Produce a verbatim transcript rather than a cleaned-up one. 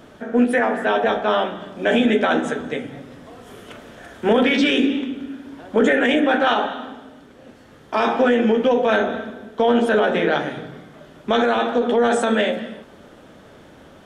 उनसे आप ज्यादा काम नहीं निकाल सकते। मोदी जी, मुझे नहीं पता आपको इन मुद्दों पर कौन सलाह दे रहा है, मगर आपको थोड़ा समय